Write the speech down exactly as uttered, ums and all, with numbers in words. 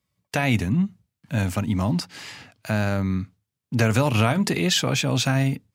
tijden uh, van iemand... Um, er wel ruimte is, zoals je al zei...